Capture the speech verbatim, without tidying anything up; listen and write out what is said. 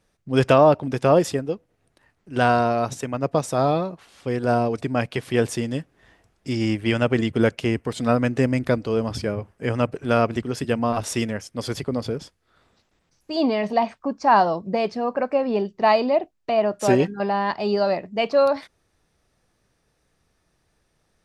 Como te estaba, como te estaba diciendo, la semana pasada fue la última vez que fui al cine y vi una película que personalmente me encantó demasiado. Es una, la película se llama Sinners, no sé si conoces. Sinners, la he escuchado. De hecho, creo que vi el tráiler, pero todavía ¿Sí? no la he ido a ver. De hecho,